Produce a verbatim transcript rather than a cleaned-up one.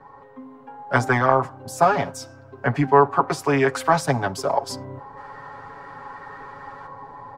as they are science, and people are purposely expressing themselves.